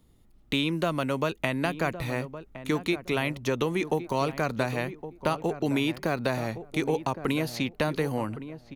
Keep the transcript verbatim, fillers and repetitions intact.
Team ਦਾ ਮਨੋਬਲ ਇੰਨਾ ਘੱਟ ਹੈ ਕਿਉਂਕਿ ਕਲਾਇੰਟ ਜਦੋਂ ਵੀ ਉਹ ਕਾਲ ਕਰਦਾ ਹੈ ਤਾਂ ਉਹ ਉਮੀਦ ਕਰਦਾ ਹੈ ਕਿ ਉਹ ਆਪਣੀਆਂ ਸੀਟਾਂ 'ਤੇ ਹੋਣ।